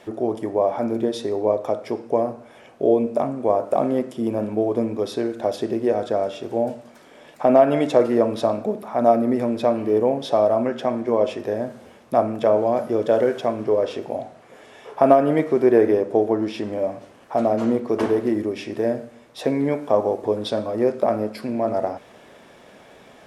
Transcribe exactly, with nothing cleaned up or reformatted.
물고기와 하늘의 새와 가축과 온 땅과 땅에 기는 모든 것을 다스리게 하자 하시고 하나님이 자기 형상 곧 하나님의 형상대로 사람을 창조하시되 남자와 여자를 창조하시고 하나님이 그들에게 복을 주시며 하나님이 그들에게 이루시되 생육하고 번성하여 땅에 충만하라.